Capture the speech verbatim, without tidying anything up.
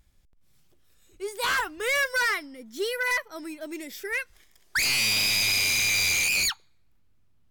Is that a man riding a giraffe? I mean, I mean a shrimp?